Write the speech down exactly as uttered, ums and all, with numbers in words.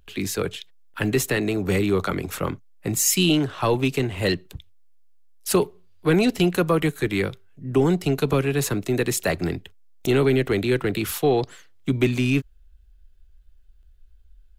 research, understanding where you are coming from, and seeing how we can help. So when you think about your career, don't think about it as something that is stagnant. You know, when you're twenty or twenty-four, you believe